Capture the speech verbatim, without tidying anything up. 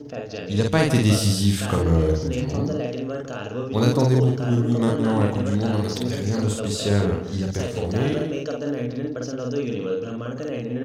Il n'a pas été décisif comme euh, Coupe du Monde. On attendait beaucoup de lui maintenant à la Coupe du Monde, on attendait rien de spécial. Il a performé.